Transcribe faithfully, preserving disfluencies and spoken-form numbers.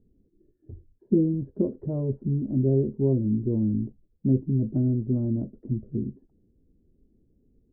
Soon Scott Carlson and Eric Wallin joined, making the band's line-up complete.